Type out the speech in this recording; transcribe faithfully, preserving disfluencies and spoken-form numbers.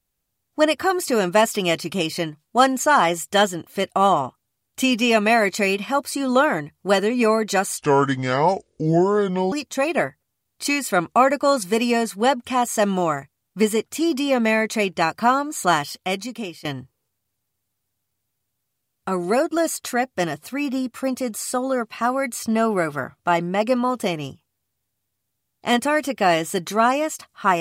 When it comes to investing education, one size doesn't fit all. T D Ameritrade helps you learn whether you're just starting out or an elite trader. Choose from articles, videos, webcasts, and more. Visit tdameritrade.com slash education. A Roadless Trip in a three D Printed Solar-Powered Snow Rover by Megan Multaney. Antarctica is the driest, highest